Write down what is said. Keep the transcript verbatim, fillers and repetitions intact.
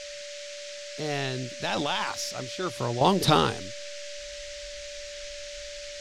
And that lasts, I'm sure, for a long time.